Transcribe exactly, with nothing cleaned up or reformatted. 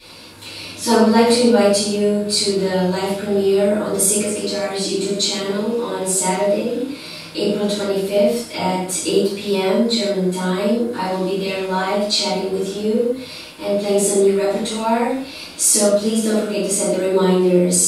So I would like to invite you to the live premiere on the Sikas Guitars YouTube channel on Saturday, April twenty-fifth at eight p m German time. I will be there live chatting with you and playing some new repertoire. So please don't forget to set the reminders